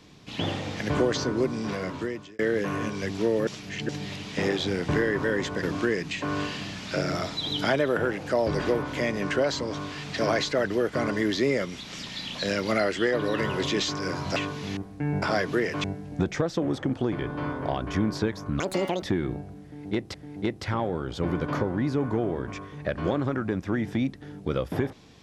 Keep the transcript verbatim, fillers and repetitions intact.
And of course, the wooden uh, bridge there in, in the gorge is a very, very special bridge. Uh, I never heard it called the Goat Canyon Trestle until I started work on a museum. Uh, when I was railroading, it was just the, the high bridge. The trestle was completed on June sixth, nineteen thirty-two. It, it towers over the Carrizo Gorge at one hundred three feet with a fifty